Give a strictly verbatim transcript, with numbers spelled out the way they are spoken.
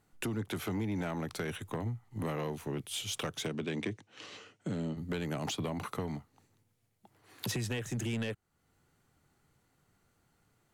Toen ik de familie namelijk tegenkwam, waarover we het straks hebben, denk ik, uh, ben ik naar Amsterdam gekomen. Sinds negentien drieënnegentig